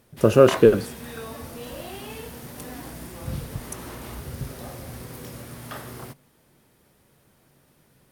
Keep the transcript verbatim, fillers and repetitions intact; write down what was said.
طشاش كده.